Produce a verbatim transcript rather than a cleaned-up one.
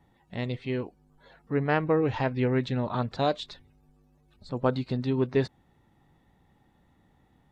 And if you remember, we have the original untouched. So what you can do with this,